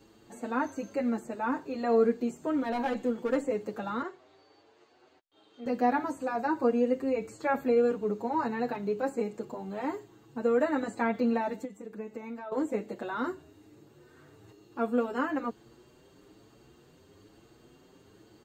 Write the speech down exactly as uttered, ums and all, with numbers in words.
Masala, chicken masala இல்ல ஒரு teaspoon மிளகாய் தூள் கூட சேர்த்துக்கலாம். இந்த கரம் மசாலா தான் பொரியலுக்கு எக்ஸ்ட்ரா ஃப்ளேவர் கொடுக்கும், அதனால கண்டிப்பா சேர்த்துக்கோங்க. அதோட நம்ம ஸ்டார்டிங்ல அரைச்சு வச்சிருக்கிற தேங்காவும் சேர்த்துக்கலாம். அவ்வளவுதான். நம்ம